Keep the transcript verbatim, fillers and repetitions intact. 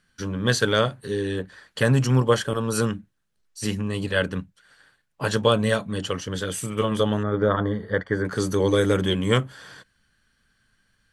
düşündüm. Mesela e, kendi Cumhurbaşkanımızın zihnine girerdim. Acaba ne yapmaya çalışıyor? Mesela son zamanlarda hani herkesin kızdığı olaylar dönüyor.